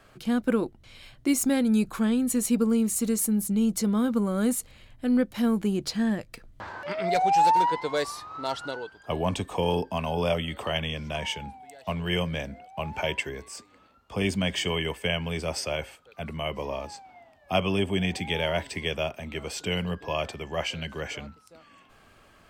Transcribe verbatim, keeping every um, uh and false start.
capital. This man in Ukraine says he believes citizens need to mobilise and repel the attack. I want to call on all our Ukrainian nation, on real men, on patriots. Please make sure your families are safe and mobilise. I believe we need to get our act together and give a stern reply to the Russian aggression.